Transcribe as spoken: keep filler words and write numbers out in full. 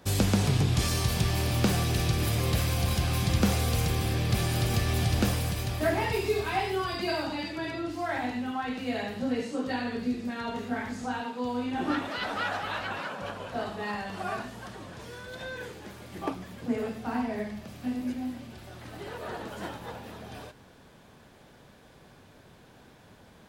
They're heavy too. I had no idea how heavy my boobs were. I had no idea until they slipped out of a dude's mouth and cracked his clavicle, you know? Felt bad. Play with fire.